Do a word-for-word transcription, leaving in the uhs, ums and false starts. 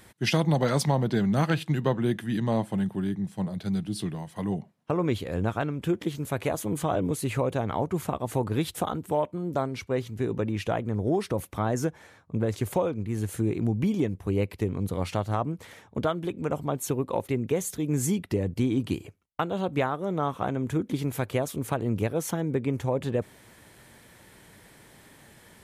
Wir starten aber erstmal mit dem Nachrichtenüberblick, wie immer von den Kollegen von Antenne Düsseldorf. Hallo. Hallo Michael, nach einem tödlichen Verkehrsunfall muss sich heute ein Autofahrer vor Gericht verantworten. Dann sprechen wir über die steigenden Rohstoffpreise und welche Folgen diese für Immobilienprojekte in unserer Stadt haben. Und dann blicken wir noch mal zurück auf den gestrigen Sieg der D E G. Anderthalb Jahre nach einem tödlichen Verkehrsunfall in Gerresheim beginnt heute der